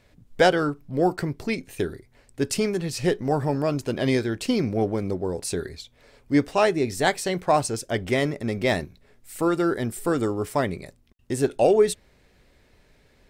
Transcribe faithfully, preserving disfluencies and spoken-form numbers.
better, more complete theory. The team that has hit more home runs than any other team will win the World Series. We apply the exact same process again and again, further and further refining it. Is it always